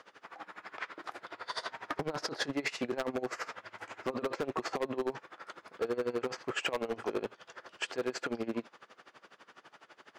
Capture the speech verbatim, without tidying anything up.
Ponadto trzydzieści gramów wodorotlenku sodu rozpuszczonym w czterystu mililitrach